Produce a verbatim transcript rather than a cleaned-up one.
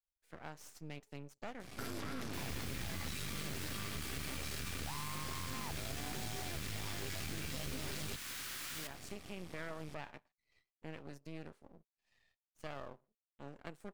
for us to make things better. Yeah, she came barreling back, and it was beautiful. So, uh, unfortunately,